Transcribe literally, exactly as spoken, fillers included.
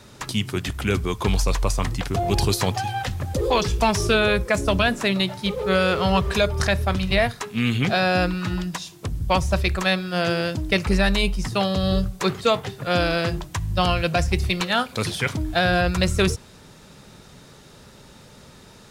L'équipe du club, comment ça se passe un petit peu, votre ressenti? Oh, je pense que euh, Castor Brand, c'est une équipe, euh, un club très familière. Mm-hmm. Euh, je pense que ça fait quand même euh, quelques années qu'ils sont au top euh, dans le basket féminin. Ça, c'est sûr. Euh, mais c'est aussi